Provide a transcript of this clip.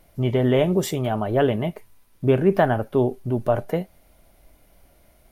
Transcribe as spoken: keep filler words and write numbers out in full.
Nire lehengusina Maialenek birritan hartu du parte?